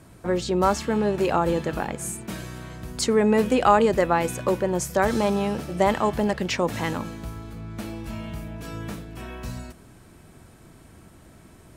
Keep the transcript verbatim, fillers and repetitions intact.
You must remove the audio device. To remove the audio device, open the Start menu, then open the Control panel.